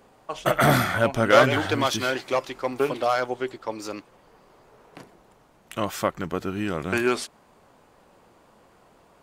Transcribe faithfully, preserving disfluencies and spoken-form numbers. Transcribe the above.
Ja, pack ein. Ja, mal schnell, ich glaube, die kommen von daher, wo wir gekommen sind. Oh fuck, eine Batterie, Alter. Hier ist